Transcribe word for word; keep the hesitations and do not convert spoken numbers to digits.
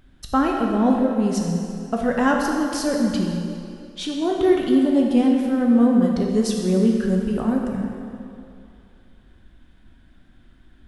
In spite of all her reason, of her absolute certainty, she wondered even again for a moment if this really could be Arthur.